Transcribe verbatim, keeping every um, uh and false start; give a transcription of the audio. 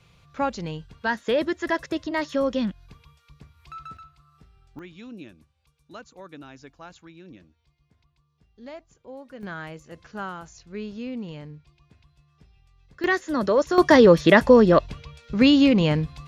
progeny は生物学的な表現。Reunion. Let's organize a class reunion. Let's organize a class reunion. クラスの同窓会を開こうよ。Reunion